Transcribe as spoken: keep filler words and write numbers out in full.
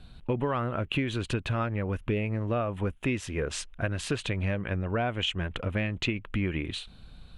Oberon accuses Titania with being in love with Theseus and assisting him in the ravishment of antique beauties.